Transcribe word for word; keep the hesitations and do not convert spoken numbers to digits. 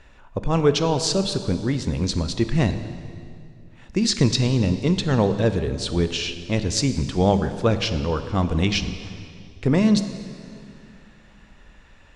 upon which all subsequent reasonings must depend. These contain an internal evidence which, antecedent to all reflection or combination, commands